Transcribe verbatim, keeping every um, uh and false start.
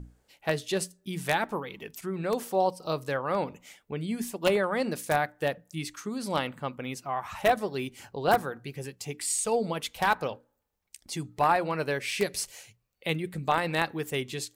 has just evaporated through no fault of their own. When you th- layer in the fact that these cruise line companies are heavily levered because it takes so much capital to buy one of their ships, and you combine that with a just